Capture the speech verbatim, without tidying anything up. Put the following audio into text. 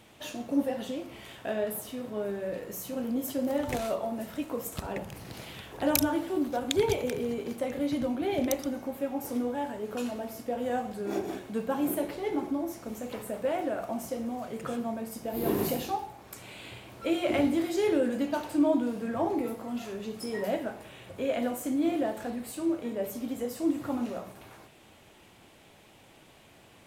ont convergé euh, sur, euh, sur les missionnaires euh, en Afrique australe. Alors Marie-Claude Barbier est, est, est agrégée d'anglais et maître de conférences honoraire à l'École normale supérieure de, de Paris-Saclay, maintenant c'est comme ça qu'elle s'appelle, anciennement École normale supérieure de Cachan. Et elle dirigeait le, le département de, de langue quand j'étais élève, et elle enseignait la traduction et la civilisation du Commonwealth.